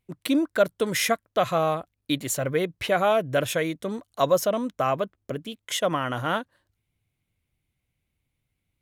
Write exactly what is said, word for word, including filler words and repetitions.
किं कर्तुं शक्तः इति सर्वेभ्यः दर्शयितुम् अवसरं तावत् प्रतीक्षमाणः